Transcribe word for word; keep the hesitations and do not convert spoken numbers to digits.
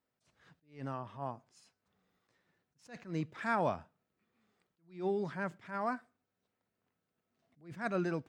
be in our hearts. Secondly, power. Do we all have power? We've had a little